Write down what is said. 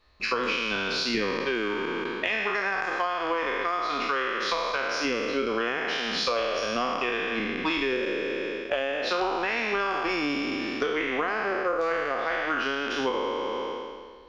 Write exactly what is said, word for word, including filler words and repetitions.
C O two, and we're going to have to find a way to concentrate or suck that C O two to the reaction sites and not get it depleted. And so it may well be that we'd rather provide the hydrogen to a